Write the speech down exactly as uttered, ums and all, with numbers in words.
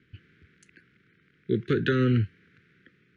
We'll put down